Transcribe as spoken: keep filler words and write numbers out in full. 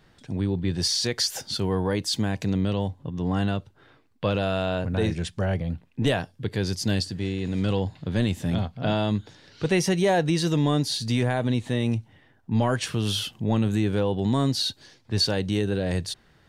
And we will be the sixth, so we're right smack in the middle of the lineup. But uh, well, now they, you're just bragging. Yeah, because it's nice to be in the middle of anything. Oh, oh. Um, but they said, yeah, these are the months. Do you have anything? March was one of the available months. This idea that I had